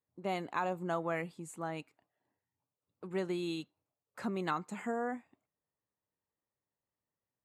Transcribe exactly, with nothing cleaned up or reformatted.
then out of nowhere, he's like really coming on to her.